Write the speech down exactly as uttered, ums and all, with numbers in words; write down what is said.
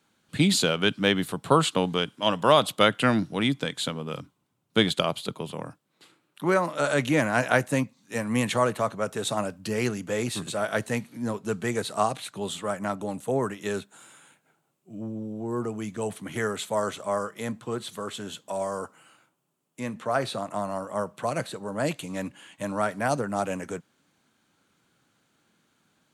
piece of it, maybe for personal, but on a broad spectrum, what do you think some of the biggest obstacles are? Well, uh, again, I, I think, and me and Charlie talk about this on a daily basis. Mm-hmm. I, I think, you know, the biggest obstacles right now going forward is where do we go from here as far as our inputs versus our in price on, on our, our products that we're making. And, and right now they're not in a good